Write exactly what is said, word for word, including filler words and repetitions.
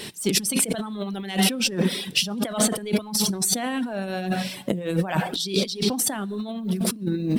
c'est, je sais que c'est pas dans mon, dans ma nature, je, j'ai envie d'avoir cette indépendance financière. Euh, euh, voilà, j'ai, j'ai pensé à un moment du coup de me,